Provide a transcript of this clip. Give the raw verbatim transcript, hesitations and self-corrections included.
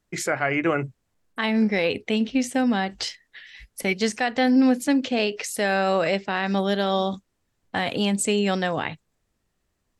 Lisa, how you doing? I'm great. Thank you so much. So I just got done with some cake. So if I'm a little uh, antsy, you'll know why.